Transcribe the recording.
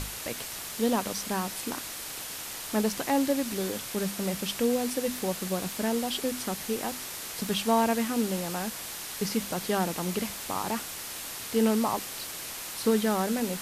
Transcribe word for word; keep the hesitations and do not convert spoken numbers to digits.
Vi lärde oss rädsla. Men desto äldre vi blir och desto mer förståelse vi får för våra föräldrars utsatthet så försvarar vi handlingarna i syfte att göra dem greppbara. Det är normalt. Så gör människor.